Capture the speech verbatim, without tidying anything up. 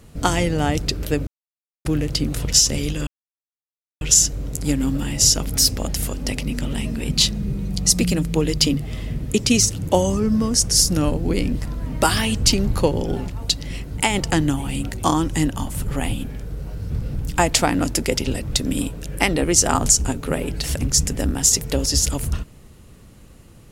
I liked the Bulletin for Sailors, you know, my soft spot for technical language. Speaking of bulletin, it is almost snowing, biting cold, and annoying on and off rain. I try not to get it led to me, and the results are great thanks to the massive doses of